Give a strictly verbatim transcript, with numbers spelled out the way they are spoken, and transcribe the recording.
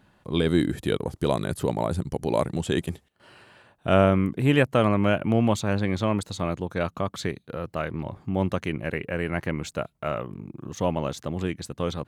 levyyhtiöt ovat pilanneet suomalaisen populaarimusiikin? Öm, hiljattain olemme muun muassa Helsingin Sanomista saaneet lukea kaksi tai montakin eri, eri näkemystä ö, suomalaisesta musiikista. Toisaalta